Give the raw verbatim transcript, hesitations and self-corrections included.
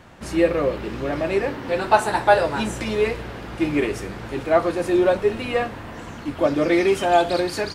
Cierro de ninguna manera. Que no pasan las palomas. Impide que ingresen. El trabajo se hace durante el día y cuando regresa al atardecer